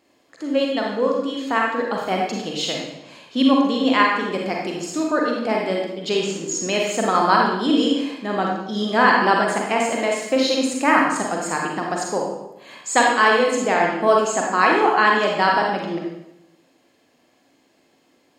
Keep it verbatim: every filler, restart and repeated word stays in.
Activate ng multi-factor authentication. Himok din ni Acting Detective Superintendent Jason Smith sa mga mamimili na mag-ingat laban sa S M S phishing scam sa pagsapit ng Pasko. Sang-ayon si Darren Pauly sa payo, aniya dapat maging